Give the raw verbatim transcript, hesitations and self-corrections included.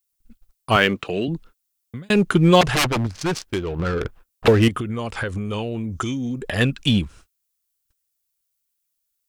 I am told, man could not have existed on Earth, or he could not have known good and evil.